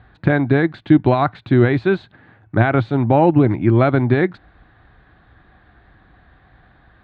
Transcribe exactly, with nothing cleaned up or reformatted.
ten digs, two blocks, two aces. Madison Baldwin, eleven digs.